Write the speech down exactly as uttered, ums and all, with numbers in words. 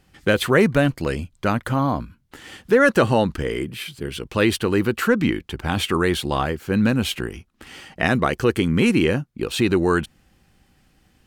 That's ray bentley dot com. There at the homepage, there's a place to leave a tribute to Pastor Ray's life and ministry. And by clicking Media, you'll see the words